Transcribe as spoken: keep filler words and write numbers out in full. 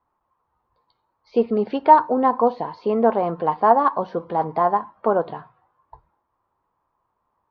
Significa una cosa siendo reemplazada o suplantada por otra.